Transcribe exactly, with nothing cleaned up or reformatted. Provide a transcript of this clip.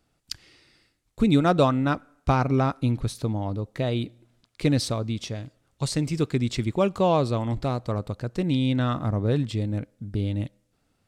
Quindi una donna parla in questo modo, ok? Che ne so, dice: ho sentito che dicevi qualcosa, ho notato la tua catenina, roba del genere, bene.